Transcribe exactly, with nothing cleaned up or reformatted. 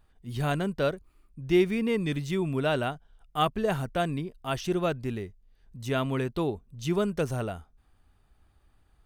ह्यानंतर देवीने निर्जीव मुलाला आपल्या हातांनी आशीर्वाद दिले, ज्यामुळे तो जिवंत झाला.